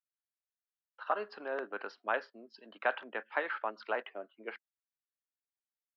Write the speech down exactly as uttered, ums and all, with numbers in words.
Traditionell wird es meistens in die Gattung der Pfeilschwanz-Gleithörnchen gesteckt.